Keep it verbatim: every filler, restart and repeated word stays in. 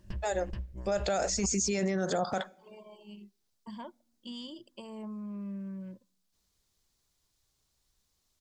Claro, poder tra- sí, sí, sí, entiendo trabajar. Eh, ajá. Y em,